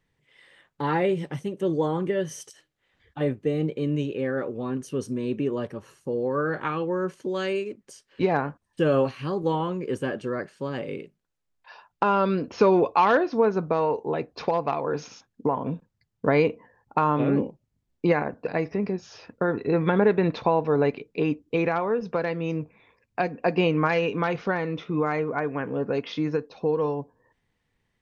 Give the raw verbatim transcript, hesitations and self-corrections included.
I I think the longest I've been in the air at once was maybe like a four hour flight. Yeah. So how long is that direct flight? Um, so ours was about like twelve hours long, right? Um, Oh, yeah, I think it's, or it might have been twelve or like eight, eight hours. But I mean, a again, my my friend who I I went with, like she's a total